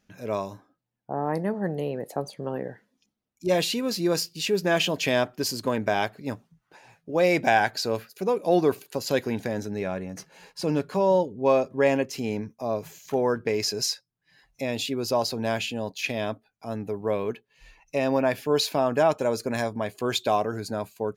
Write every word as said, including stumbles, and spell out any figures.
at all. Uh, I know her name. It sounds familiar. Yeah, she was U S. She was national champ. This is going back, you know, way back. So for the older cycling fans in the audience, so Nicole wa- ran a team of Ford bases, and she was also national champ on the road. And when I first found out that I was going to have my first daughter, who's now four,